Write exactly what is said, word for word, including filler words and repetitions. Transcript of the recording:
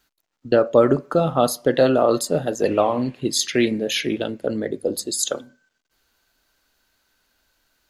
The Padukka Hospital also has a long history in the Sri Lankan medical system.